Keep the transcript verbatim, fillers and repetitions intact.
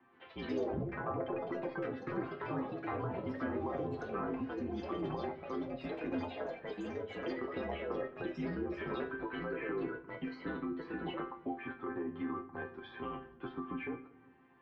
Общество реагирует на это все. То есть вот человек